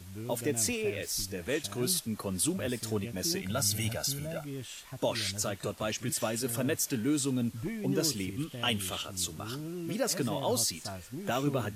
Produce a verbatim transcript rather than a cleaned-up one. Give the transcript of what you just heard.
Auf der C E S, der weltgrößten Konsumelektronikmesse in Las Vegas wieder. Bosch zeigt dort beispielsweise vernetzte Lösungen, um das Leben einfacher zu machen. Wie das genau aussieht, darüber hat